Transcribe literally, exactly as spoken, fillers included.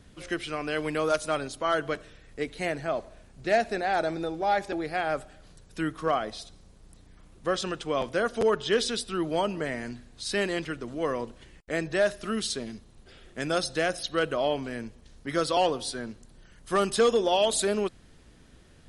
Description on there. We know that's not inspired, but it can help. Death in Adam and the life that we have through Christ. Verse number twelve. Therefore, just as through one man sin entered the world, and death through sin, and thus death spread to all men, because all have sinned. For until the law, sin was